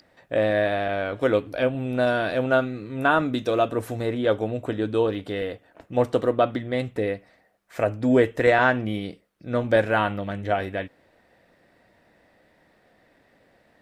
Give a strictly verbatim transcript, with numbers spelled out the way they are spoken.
Eh, quello è un, è una- un ambito, la profumeria, comunque gli odori che molto probabilmente fra due o tre anni non verranno mangiati dagli